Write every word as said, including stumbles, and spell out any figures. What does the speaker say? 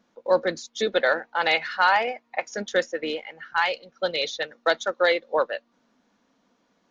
orbits Jupiter on a high eccentricity and high inclination retrograde orbit.